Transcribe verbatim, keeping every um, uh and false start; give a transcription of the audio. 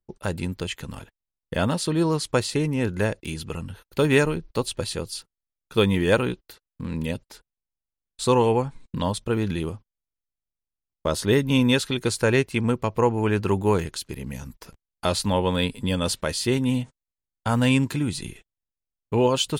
один точка ноль. И она сулила спасение для избранных. Кто верует, тот спасется. Кто не верует — нет. Сурово, но справедливо. Последние несколько столетий мы попробовали другой эксперимент, основанный не на спасении, а на инклюзии. Вот что